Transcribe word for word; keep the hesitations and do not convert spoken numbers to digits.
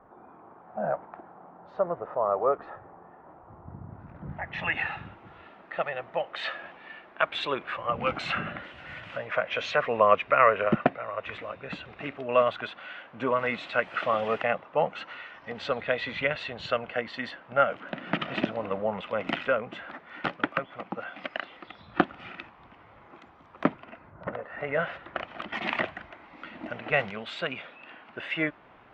Now, some of the fireworks actually come in a box. Absolute Fireworks manufacture several large barrage, barrages like this, and people will ask us, do I need to take the firework out of the box? In some cases yes, in some cases no. This is one of the ones where you don't. I'll open up the lid here, and again you'll see the few